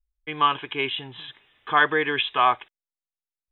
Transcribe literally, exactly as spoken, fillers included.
modifications, carburetor stock,